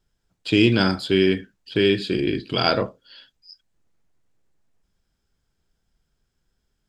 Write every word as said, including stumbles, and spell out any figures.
China, sí, sí, sí, claro.